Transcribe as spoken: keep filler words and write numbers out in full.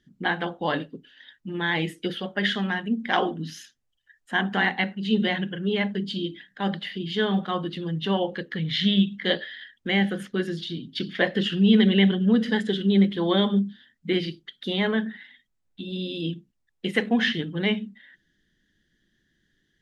nada alcoólico, mas eu sou apaixonada em caldos, sabe? Então, a época de inverno, para mim, é época de caldo de feijão, caldo de mandioca, canjica, né? Essas coisas de tipo festa junina, me lembra muito festa junina, que eu amo desde pequena, e esse aconchego, né?